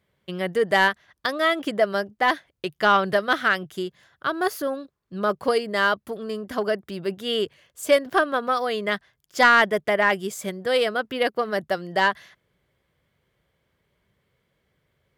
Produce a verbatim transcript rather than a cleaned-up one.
ꯑꯗꯨꯗ ꯑꯉꯥꯡꯒꯤꯗꯃꯛꯇ ꯑꯦꯀꯥꯎꯟꯠ ꯑꯃ ꯍꯥꯡꯈꯤ ꯑꯃꯁꯨꯡ ꯃꯈꯣꯏꯅ ꯄꯨꯛꯅꯤꯡ ꯊꯧꯒꯠꯄꯤꯕꯒꯤ ꯁꯦꯟꯐꯝ ꯑꯃ ꯑꯣꯏꯅ ꯆꯥꯗ ꯇꯔꯥꯒꯤ ꯁꯦꯟꯗꯣꯏ ꯑꯃ ꯄꯤꯔꯛꯄ ꯃꯇꯝꯗ